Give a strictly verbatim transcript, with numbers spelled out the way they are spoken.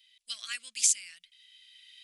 Well, I will be sad.